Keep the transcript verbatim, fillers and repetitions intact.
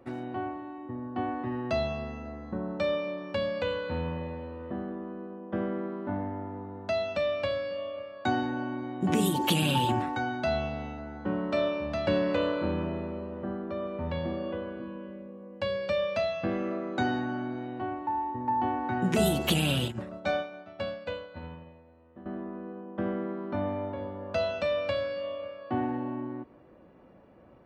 The game. The game.